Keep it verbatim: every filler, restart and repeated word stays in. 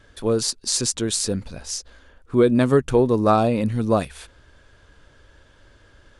It was Sister Simplice, who had never told a lie in her life.